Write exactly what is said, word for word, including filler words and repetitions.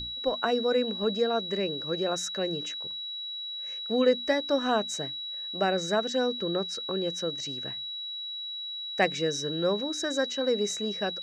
Po Ivorym hodila drink, hodila skleničku. Kvůli této hádce bar zavřel tu noc o něco dříve. Takže znovu se začaly vyslýchat